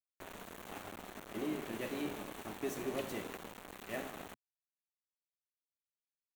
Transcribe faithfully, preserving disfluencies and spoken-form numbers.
Ini terjadi hampir seribu baca, ya.